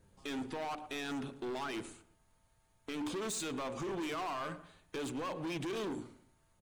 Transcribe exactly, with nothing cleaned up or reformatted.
in thought and life. Inclusive of who we are is what we do.